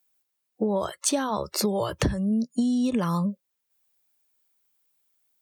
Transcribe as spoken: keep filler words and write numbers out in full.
我叫佐藤一郎。